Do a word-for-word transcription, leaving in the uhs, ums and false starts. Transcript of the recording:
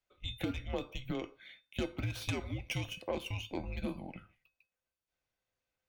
y carismática que aprecia a muchos a sus admiradores.